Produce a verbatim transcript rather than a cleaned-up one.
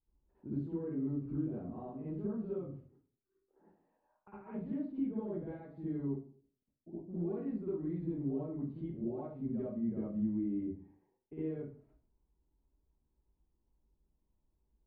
the story to move through them. Um, in terms of, I just keep going back to, what is the reason one would keep watching W W E if